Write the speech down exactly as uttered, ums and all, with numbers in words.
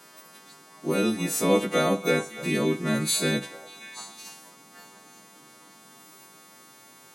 "Well, you thought about that," the old man said.